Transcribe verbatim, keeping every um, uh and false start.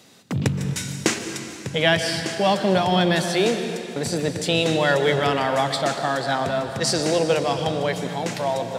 Hey guys, welcome to O M S C. This is the team where we run our Rockstar cars out of. This is a little bit of a home away from home for all of the